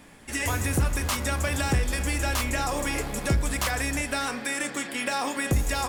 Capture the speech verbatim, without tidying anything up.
ਪੰਜ ਸੱਤ ਚੀਜ਼ਾਂ ਪਹਿਲਾਂ ਐਲ ਵੀ ਦਾ ਲੀੜਾ ਹੋਵੇ, ਦੂਜਾ ਕੁਝ ਕਰ ਨਹੀਂ ਦਾ ਅੰਦਰ ਕੋਈ ਕੀੜਾ ਹੋਵੇ, ਤੀਜਾ